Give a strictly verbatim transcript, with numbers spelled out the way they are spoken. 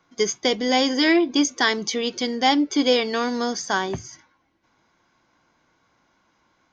the stabilizer this time to return them to their normal size.